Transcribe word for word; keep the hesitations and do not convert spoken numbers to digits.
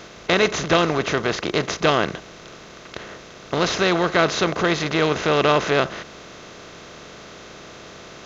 And it's done with Trubisky. It's done. Unless they work out some crazy deal with Philadelphia.